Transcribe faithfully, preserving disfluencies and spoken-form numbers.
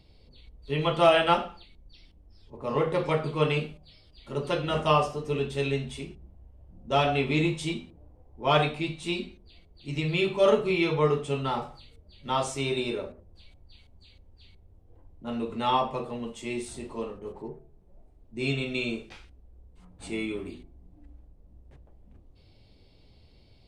పిమ్మట ఆయన ఒక రొట్టె పట్టుకొని కృతజ్ఞతాస్తుతులు చెల్లించి దాన్ని విరిచి వారికిచ్చి, ఇది మీ కొరకు ఇవ్వబడుచున్న నా శరీరం, నన్ను జ్ఞాపకము చేసుకొనుటకు దీనిని చేయుడి.